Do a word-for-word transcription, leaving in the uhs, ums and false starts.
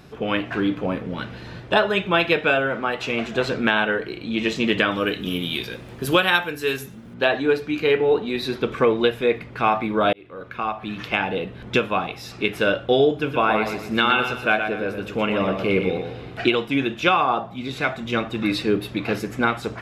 point three point one. That link might get better, it might change, it doesn't matter. You just need to download it and you need to use it. Because what happens is that U S B cable uses the Prolific copyright or copycatted device. It's an old device, device. It's not, not as effective as the twenty dollar cable. It'll do the job, you just have to jump through these hoops because it's not supposed